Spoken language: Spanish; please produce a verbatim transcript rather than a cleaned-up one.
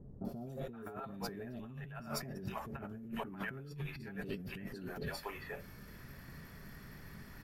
Embajada fue desmantelada y desmontada por maniobras judiciales e injerencia policial.